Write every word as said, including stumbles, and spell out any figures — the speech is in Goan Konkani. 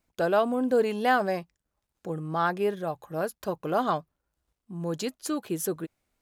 जिखतलों म्हूण धरिल्लें हावें, पूण मागीर रोखडोच थकलों हांव. म्हजीच चूक ही सगळी.